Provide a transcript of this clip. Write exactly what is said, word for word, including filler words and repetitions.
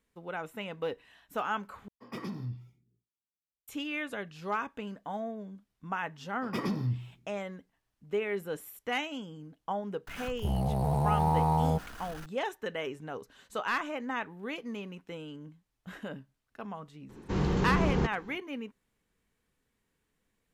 what I was saying. But so I'm tears are dropping on my journal, and there's a stain on the page from the ink on yesterday's notes. So I had not written anything. Come on, Jesus. I had not written anything